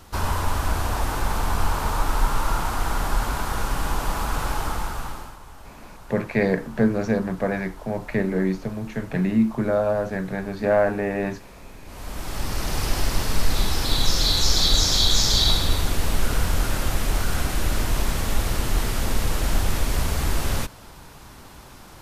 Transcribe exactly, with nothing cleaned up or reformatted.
Porque, pues no sé, me parece como que lo he visto mucho en películas, en redes sociales.